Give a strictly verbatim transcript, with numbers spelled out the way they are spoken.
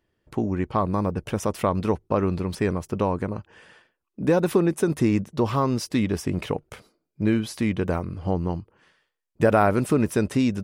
Por i pannan hade pressat fram droppar under de senaste dagarna. Det hade funnits en tid då han styrde sin kropp. Nu styrde den honom. Det hade även funnits en tid